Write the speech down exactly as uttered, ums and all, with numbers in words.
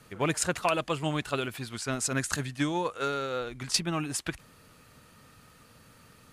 Et bon, l'extrait travaille à la page Momoitra de la Facebook, c'est un, un extrait vidéo. Euh,